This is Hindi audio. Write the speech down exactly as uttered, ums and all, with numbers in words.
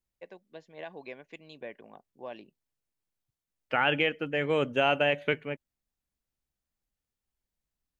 तो बस मेरा हो गया, मैं फिर नहीं बैठूंगा वो वाली। टारगेट तो देखो ज्यादा एक्सपेक्ट में